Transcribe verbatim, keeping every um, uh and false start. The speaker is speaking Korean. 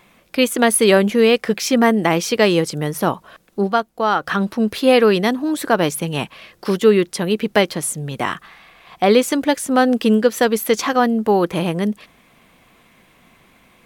크리스마스 연휴에 극심한 날씨가 이어지면서 우박과 강풍 피해로 인한 홍수가 발생해 구조 요청이 빗발쳤습니다. 앨리슨 플렉스먼 긴급서비스 차관보 대행은